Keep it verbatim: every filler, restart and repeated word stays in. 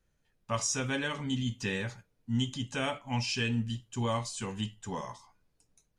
Par sa valeur militaire, Nikita enchaîne victoire sur victoire.